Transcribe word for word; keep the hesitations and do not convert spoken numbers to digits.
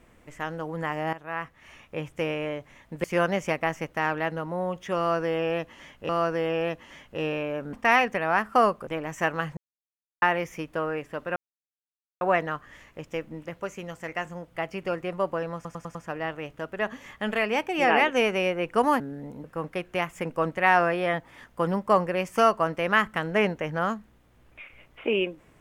Empezando una guerra este, de acciones, y acá se está hablando mucho de, de eh, está el trabajo de las armas nucleares y todo eso, pero bueno, este, después si nos alcanza un cachito del tiempo podemos, podemos hablar de esto, pero en realidad quería Dale. hablar de, de, de cómo, con qué te has encontrado ahí en, con un congreso con temas candentes, ¿no? Sí.